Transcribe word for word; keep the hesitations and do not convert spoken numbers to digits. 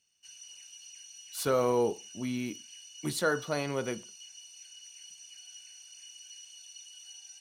So we we started playing with a